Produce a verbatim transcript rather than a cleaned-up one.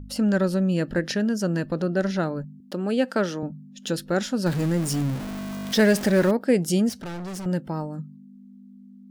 зовсім не розуміє причини занепаду держави, тому я кажу, що спершу загине Дзінь. Через три роки Дзінь справді занепала.